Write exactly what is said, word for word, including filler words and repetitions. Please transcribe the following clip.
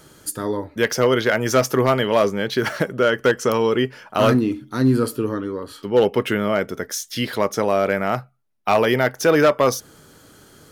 stalo. Jak sa hovorí, že ani zastruhaný vlas, nie? Či tak, tak sa hovorí. Ale ani, ani zastruhaný vlas. To bolo počuť, no aj to tak stíchla celá arena. Ale inak celý zápas